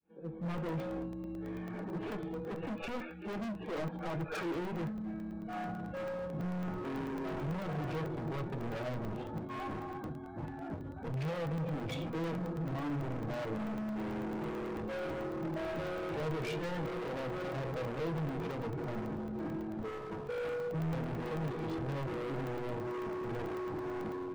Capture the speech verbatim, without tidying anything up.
His mother, it's a, it's a gift given to us by the Creator. It's not the gift of work of the atoms. Absorb into your spirit, mind, and body. To understand that our, our living each other comes. And the goodness is never